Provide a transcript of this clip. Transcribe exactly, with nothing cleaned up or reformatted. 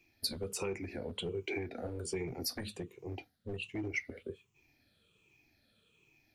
über zeitliche Autorität angesehen als richtig und nicht widersprüchlich.